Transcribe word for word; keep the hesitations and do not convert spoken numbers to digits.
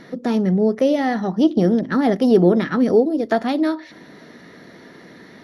Thuốc tây mày mua cái, a, hoạt huyết dưỡng não hay là cái gì bổ não mày uống cho tao thấy nó